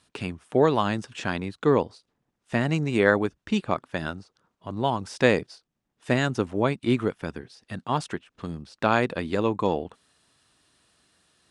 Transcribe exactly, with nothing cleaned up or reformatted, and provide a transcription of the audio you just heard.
came four lines of Chinese girls, fanning the air with peacock fans on long staves. Fans of white egret feathers and ostrich plumes dyed a yellow gold.